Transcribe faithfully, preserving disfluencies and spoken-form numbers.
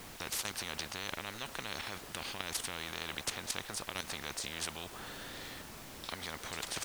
that same thing I did there, and I'm not going to have the highest value there to be ten seconds. I don't think that's usable. I'm going to put it to